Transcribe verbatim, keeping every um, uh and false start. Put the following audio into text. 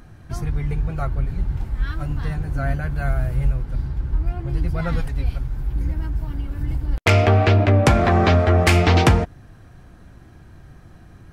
दुसरी बिल्डिंग पण दाखवलेली आणि त्याने जायला हे नव्हतं म्हणजे ती बनत होती ती पण.